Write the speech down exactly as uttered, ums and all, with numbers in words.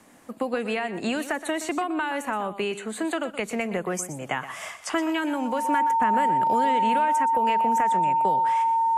극복을 위한 이웃사촌 시범마을 사업이 조순조롭게 진행되고 있습니다. 천년농부 스마트팜은 오늘 일월 착공에 공사 중이고